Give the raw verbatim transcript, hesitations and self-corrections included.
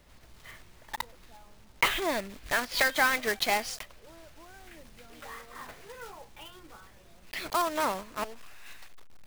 Now start drawing your chest. Oh no. I'm